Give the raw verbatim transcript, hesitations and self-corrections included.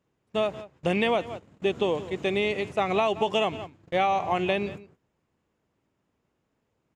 धन्यवाद देतो की त्यांनी एक चांगला उपक्रम या ऑनलाईन